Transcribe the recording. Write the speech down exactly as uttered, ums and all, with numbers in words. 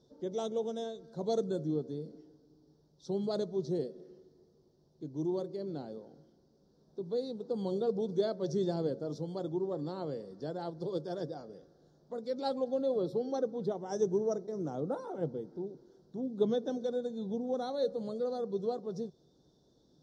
કેટલાક લોકોને ખબર જ નથી હોતી. સોમવારે પૂછે કે ગુરુવાર કેમ ના આવ્યો, તો ભાઈ તો મંગળ બુધ ગયા પછી જ આવે, તારે સોમવારે ગુરુવાર ના આવે, જ્યારે આવતો હોય ત્યારે જ આવે. પણ કેટલાક લોકોને એવું હોય, સોમવારે પૂછે આપણે આજે ગુરુવાર કેમ ના આવ્યો, ના આવે ભાઈ. તું તું ગમે તેમ કરીને કે ગુરુવાર આવે તો મંગળવાર બુધવાર પછી